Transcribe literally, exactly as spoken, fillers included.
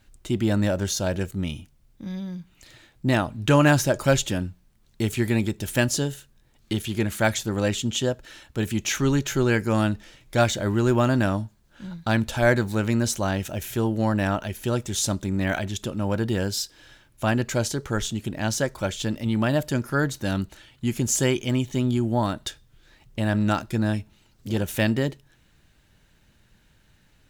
to be on the other side of me? Mm. Now, don't ask that question if you're going to get defensive, if you're going to fracture the relationship. But if you truly, truly are going, gosh, I really want to know. Mm. I'm tired of living this life. I feel worn out. I feel like there's something there. I just don't know what it is. Find a trusted person. You can ask that question, and you might have to encourage them. You can say anything you want, and I'm not going to get offended.